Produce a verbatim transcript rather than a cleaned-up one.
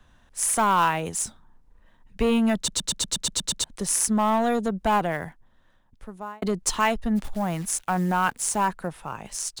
size, being a the smaller the better, provided type and points are not sacrificed.